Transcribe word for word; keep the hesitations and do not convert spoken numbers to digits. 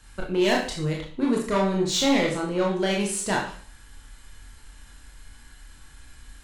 Put me up to it, we was goin' shares on the old lady's stuff.